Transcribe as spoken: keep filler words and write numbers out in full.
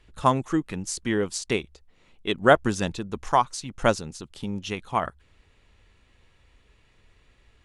Kongkruken Spear of State. It represented the proxy presence of King Jaeharak.